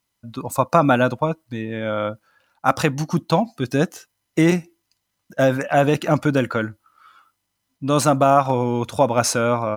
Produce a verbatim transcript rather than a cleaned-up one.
enfin pas maladroite, mais euh, après beaucoup de temps peut-être, et avec un peu d'alcool. Dans un bar aux Trois Brasseurs,